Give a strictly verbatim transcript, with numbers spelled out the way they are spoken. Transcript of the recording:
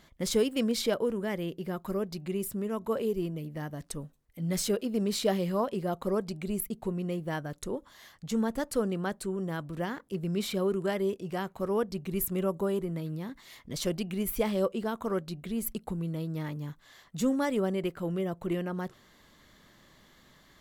Nacio ithimi cia ũrugarĩ igakorwo degrees mĩrongo ĩrĩ na ithathatũ. Nacio ithimi cia heho igakorwo degrees ikũmi na ithathatũ. Jumatatũ nĩ matu na mbura, ithimi cia ũrugarĩ igakorwo degrees mĩrongo ĩrĩ na inya, nacio degrees cia heho igakorwo degrees ikũmi na inyanya. Juma riũa nĩ rĩkaumĩra kũrĩ ona matu.